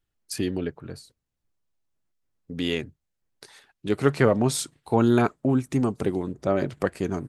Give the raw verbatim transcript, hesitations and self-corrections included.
Sí, moléculas. Bien. Yo creo que vamos con la última pregunta, a ver, para que no,